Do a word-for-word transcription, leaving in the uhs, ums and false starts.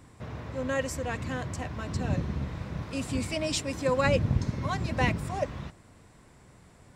You'll notice that I can't tap my toe. If you finish with your weight on your back foot,